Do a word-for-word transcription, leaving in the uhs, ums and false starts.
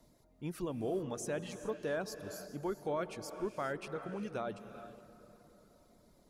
inflamou uma série de protestos e boicotes por parte da comunidade.